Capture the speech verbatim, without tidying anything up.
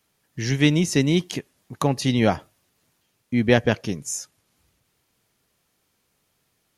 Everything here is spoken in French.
Juveni Scenic continua. Hubert Perkins.